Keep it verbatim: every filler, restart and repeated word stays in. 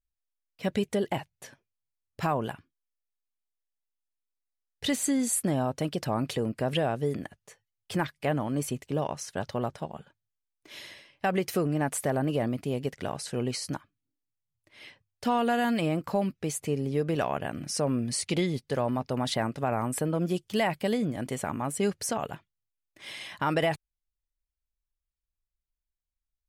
Kapitel ett. Paula. Precis när jag tänker ta en klunk av rödvinet knackar någon i sitt glas för att hålla tal. Jag blir tvungen att ställa ner mitt eget glas för att lyssna. Talaren är en kompis till jubilaren som skryter om att de har känt varann sedan de gick läkarlinjen tillsammans i Uppsala. Han berättar